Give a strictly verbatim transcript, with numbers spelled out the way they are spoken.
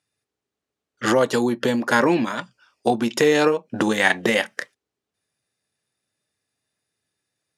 Roco wi pem Karuma obitero dwe adek